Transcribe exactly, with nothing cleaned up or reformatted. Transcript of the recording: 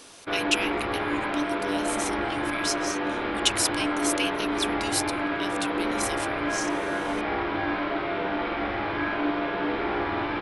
I drank and wrote upon the glass some new verses, which explained the state I was reduced to after many sufferings.